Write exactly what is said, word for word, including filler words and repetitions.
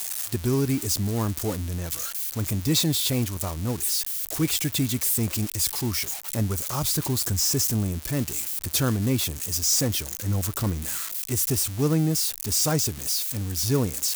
Stability is more important than ever. When conditions change without notice, quick strategic thinking is crucial. And with obstacles consistently impending, determination is essential in overcoming them. It's this willingness, decisiveness, and resilience